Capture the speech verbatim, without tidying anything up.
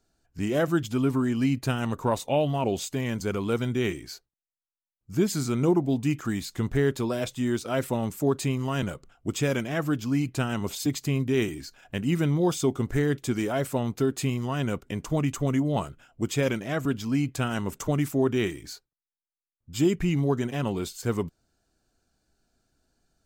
The average delivery lead time across all models stands at eleven days. This is a notable decrease compared to last year's iPhone fourteen lineup, which had an average lead time of sixteen days, and even more so compared to the iPhone thirteen lineup in twenty twenty-one, which had an average lead time of twenty-four days. J P Morgan analysts have a